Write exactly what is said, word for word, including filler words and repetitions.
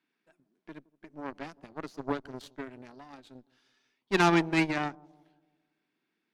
a bit, a bit more about that. What is the work of the Spirit in our lives? And, you know, in the, uh,